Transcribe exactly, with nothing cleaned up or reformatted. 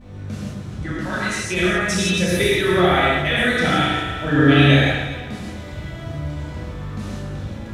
Your part is guaranteed to fit your ride every time or your money back.